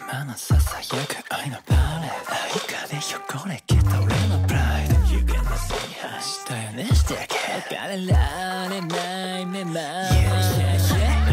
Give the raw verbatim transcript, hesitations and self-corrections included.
많아 사사야 그 아이는 발레 아이까지 효과를 기다리는 프라이드 You gonna say hi 시도야 내 시작해 빨리 나의 마음의 맘